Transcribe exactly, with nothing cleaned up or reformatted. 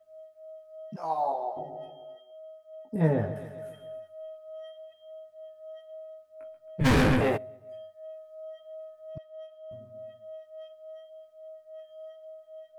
ああ。ええ。ええ。